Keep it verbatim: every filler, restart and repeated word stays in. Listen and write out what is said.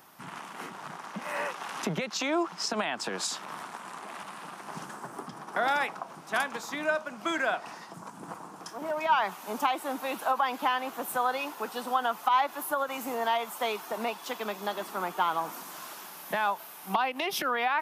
to get you some answers. All right, time to suit up and boot up. Well, here we are in Tyson Foods' Obion County facility, which is one of five facilities in the United States that make chicken McNuggets for McDonald's. Now, my initial reaction